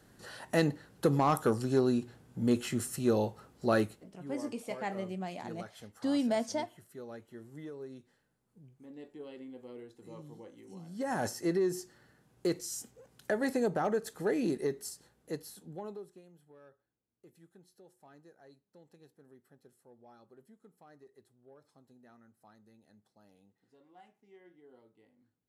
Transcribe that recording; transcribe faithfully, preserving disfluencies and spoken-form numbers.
And DeMarco really makes you feel like penso che sia carne di maiale. Tu invece? You feel like you're really manipulating the voters to vote for what you want. Yes, it is. It's everything about it's great. It's it's one of those games where if you can still find it, I don't think it's been reprinted for a while, but if you can find it, it's worth hunting down and finding and playing. It's a lengthier Euro game.